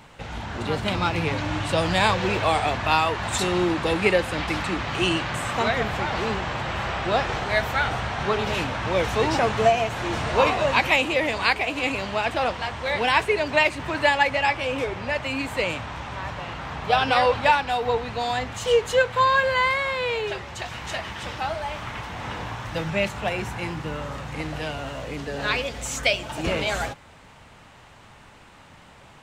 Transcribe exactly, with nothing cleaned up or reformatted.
We just came out of here. So now we are about to go get us something to eat. Something to eat. What? Where from? What do you mean? Where food? Put your glasses. What you, I can't hear him. I can't hear him. When I told him, like where? When I see them glasses put down like that, I can't hear nothing he's saying. Y'all know, y'all know where we going. Chipotle. Chipotle. The best place in the in the in the United States of yes. America.